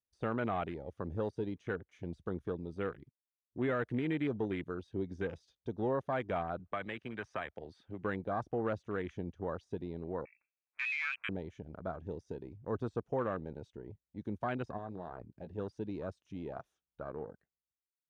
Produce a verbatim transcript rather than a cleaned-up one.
sermon audio from Hill City Church in Springfield, Missouri. We are a community of believers who exist to glorify God by making disciples who bring gospel restoration to our city and world. For information about Hill City or to support our ministry, you can find us online at hill city s g f dot org.